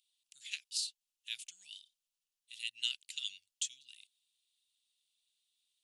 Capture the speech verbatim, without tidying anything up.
Perhaps, after all, it had not come too late.